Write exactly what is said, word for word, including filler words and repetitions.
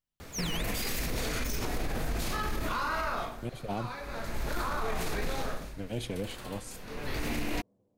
ماشي يا عم، ماشي يا باشا خلاص.